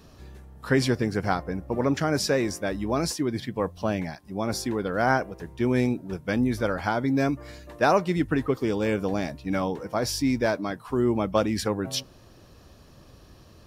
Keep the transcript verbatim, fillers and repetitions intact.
crazier things have happened. But what I'm trying to say is that you want to see where these people are playing at. You want to see where they're at, what they're doing, the venues that are having them. That'll give you pretty quickly a lay of the land. You know, if I see that my crew, my buddies over at